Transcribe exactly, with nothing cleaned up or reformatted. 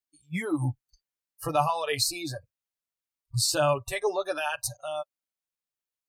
you for the holiday season. So take a look at that. Uh,